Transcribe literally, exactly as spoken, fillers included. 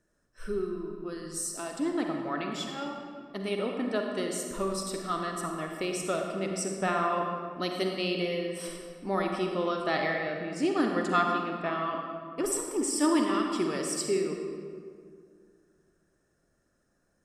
who was uh, doing like a morning show, and they had opened up this post to comments on their Facebook, and it was about like the native Maori people of that area of New Zealand were talking about, it was something so innocuous too.